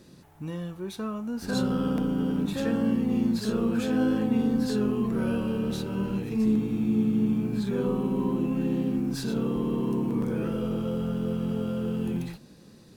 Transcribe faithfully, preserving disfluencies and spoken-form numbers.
Never saw the sun shining so shining so bright, things going so